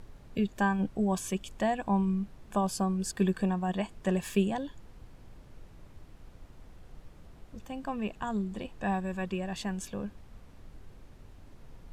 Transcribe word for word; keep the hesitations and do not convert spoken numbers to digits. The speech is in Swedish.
utan åsikter om vad som skulle kunna vara rätt eller fel. Och tänk om vi aldrig behöver värdera känslor.